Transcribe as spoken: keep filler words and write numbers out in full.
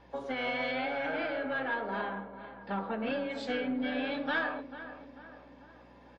Sever Allah, tohum işini var.